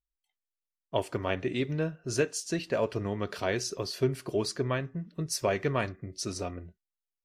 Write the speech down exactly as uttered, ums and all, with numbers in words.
Auf Gemeindeebene setzt sich der Autonome Kreis aus fünf Großgemeinden und zwei Gemeinden zusammen.